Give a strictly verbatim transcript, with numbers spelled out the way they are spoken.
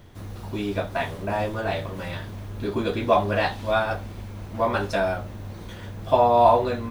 คุยกับแต่งได้เมื่อไหร่บ้างไหมอ่ะหรือคุยกับพี่บอมก็ได้ว่าว่ามันจะพอเอาเงิน